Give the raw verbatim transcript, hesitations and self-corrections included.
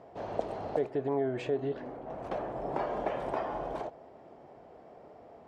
Beklediğim gibi bir şey değil.